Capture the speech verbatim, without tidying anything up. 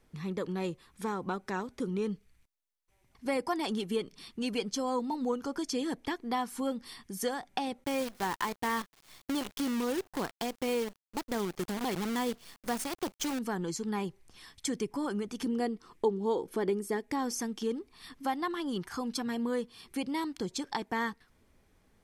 hành động này vào báo cáo thường niên. Về quan hệ nghị viện, Nghị viện châu Âu mong muốn có cơ chế hợp tác đa phương giữa e pê và i pê a. Nhiệm kỳ mới của e pê bắt đầu từ tháng bảy năm nay và sẽ tập trung vào nội dung này. Chủ tịch Quốc hội Nguyễn Thị Kim Ngân ủng hộ và đánh giá cao sáng kiến và năm hai không hai không Việt Nam tổ chức i pê a.